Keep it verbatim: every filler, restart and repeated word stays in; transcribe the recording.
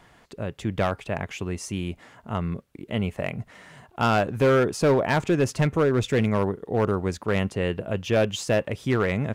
uh, too dark to actually see um, anything. Uh, there. So after this temporary restraining or- order was granted, a judge set a hearing, a